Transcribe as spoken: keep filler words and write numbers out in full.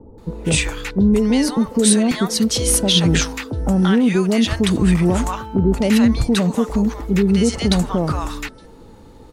Une maison où ce lien se tisse chaque jour. Un lieu où des jeunes trouvent une voie, où des familles trouvent un cocon, et des idées trouvent un corps.